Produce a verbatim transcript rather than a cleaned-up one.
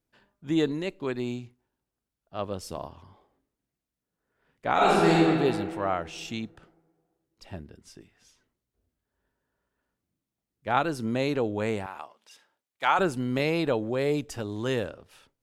the iniquity of us all. God has made provision for our sheep tendencies. God has made a way out. God has made a way to live.